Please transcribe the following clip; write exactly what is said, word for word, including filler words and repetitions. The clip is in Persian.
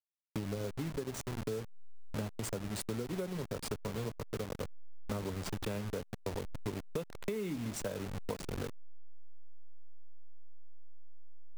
دلاری برسیم به نفت صد و بیست دلاری، ولی متاسفانه به خاطر حالا مباحث جنگ و اتفاقاتی که افتاد خیلی سریع فاصله